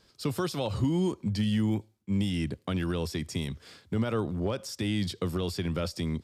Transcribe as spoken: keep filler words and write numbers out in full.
So first of all, who do you need on your real estate team? No matter what stage of real estate investing